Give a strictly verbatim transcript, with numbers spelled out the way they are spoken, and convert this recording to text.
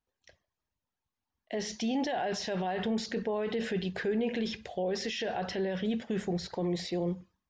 Es diente als Verwaltungsgebäude für die Königlich Preußische Artillerieprüfungskommission.